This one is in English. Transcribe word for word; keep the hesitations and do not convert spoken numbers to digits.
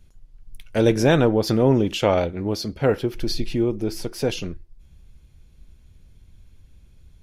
Alexander was an only child and was imperative to secure the succession.